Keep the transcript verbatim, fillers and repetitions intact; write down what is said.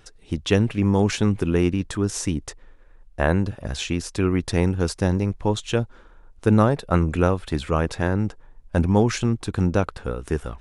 He gently motioned the lady to a seat, and, as she still retained her standing posture, the knight ungloved his right hand and motioned to conduct her thither.